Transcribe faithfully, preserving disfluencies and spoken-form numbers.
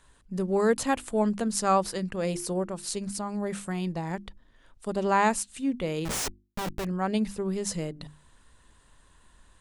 The words had formed themselves into a sort of sing-song refrain that, for the last few days, had been running through his head.